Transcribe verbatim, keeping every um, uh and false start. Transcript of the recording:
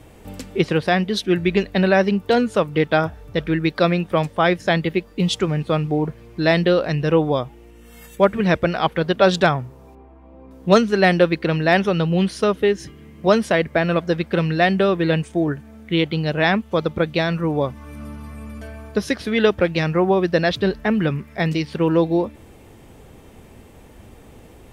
ISRO scientists will begin analyzing tons of data that will be coming from five scientific instruments on board the lander and the rover. What will happen after the touchdown? Once the lander Vikram lands on the moon's surface, one side panel of the Vikram lander will unfold, creating a ramp for the Pragyan rover. The six-wheeler Pragyan rover with the national emblem and the ISRO logo